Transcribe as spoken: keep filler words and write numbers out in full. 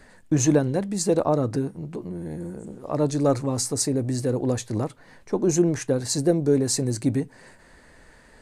üzülenler bizleri aradı. Aracılar vasıtasıyla bizlere ulaştılar. Çok üzülmüşler. Sizden böylesiniz gibi